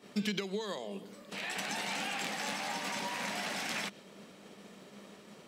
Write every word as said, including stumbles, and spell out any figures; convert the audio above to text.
to the world.